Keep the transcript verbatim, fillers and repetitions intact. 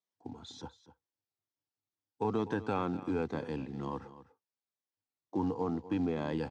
nukkumassa. Odotetaan yötä, Elinor, kun on pimeää ja